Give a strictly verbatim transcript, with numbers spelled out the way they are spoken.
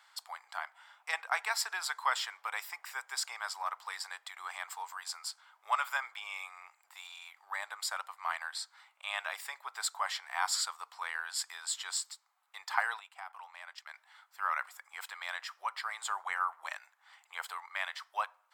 this point in time. And I guess it is a question, but I think that this game has a lot of plays in it due to a handful of reasons. One of them being the random setup of miners. And I think what this question asks of the players is just entirely capital management throughout everything. You have to manage what drains are where, when. And you have to manage what